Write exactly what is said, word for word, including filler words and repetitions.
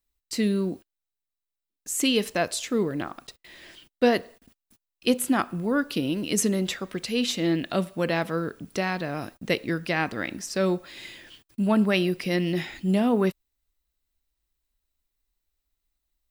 to see if that's true or not. But it's not working is an interpretation of whatever data that you're gathering. So one way you can know if